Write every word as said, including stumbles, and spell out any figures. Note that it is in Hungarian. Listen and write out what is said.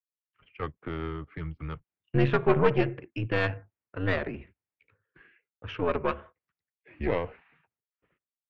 Csak uh, filmzene. Na és akkor hogy jött ide a Larry a sorba? Ja,